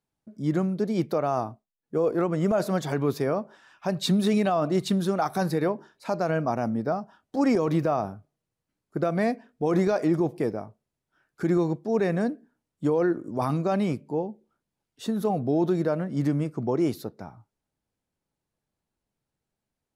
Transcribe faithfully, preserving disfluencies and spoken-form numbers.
이름들이 있더라. 요, 여러분 이 말씀을 잘 보세요. 한 짐승이 나왔는데 이 짐승은 악한 세력 사단을 말합니다. 뿔이 열이다. 그 다음에 머리가 일곱 개다. 그리고 그 뿔에는 열 왕관이 있고 신성 모독이라는 이름이 그 머리에 있었다.